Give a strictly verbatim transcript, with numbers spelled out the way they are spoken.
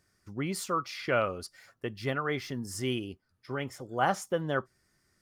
research shows that Generation Z drinks less than their